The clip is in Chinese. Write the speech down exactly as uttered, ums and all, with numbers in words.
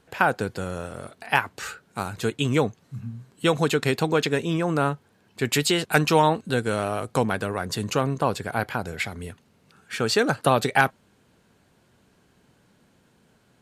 Pad 的 App 啊，就应用，嗯、用户就可以通过这个应用呢，就直接安装这个购买的软件，装到这个 iPad 上面。首先呢，到这个 App